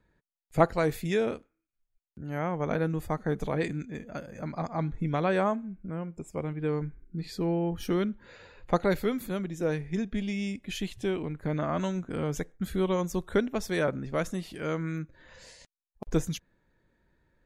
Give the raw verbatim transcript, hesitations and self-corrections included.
Far Cry vier, ja, war leider nur Far Cry drei in, äh, am, am Himalaya. Ne? Das war dann wieder nicht so schön. Far Cry fünf, ne, mit dieser Hillbilly-Geschichte und keine Ahnung, äh, Sektenführer und so, könnte was werden. Ich weiß nicht, ähm, ob das ein